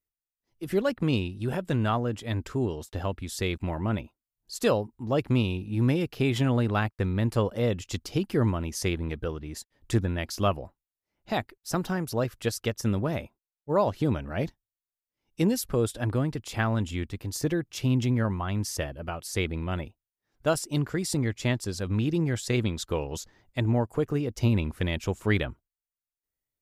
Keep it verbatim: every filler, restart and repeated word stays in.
If you're like me, you have the knowledge and tools to help you save more money. Still, like me, you may occasionally lack the mental edge to take your money-saving abilities to the next level. Heck, sometimes life just gets in the way. We're all human, right? In this post, I'm going to challenge you to consider changing your mindset about saving money, thus increasing your chances of meeting your savings goals and more quickly attaining financial freedom.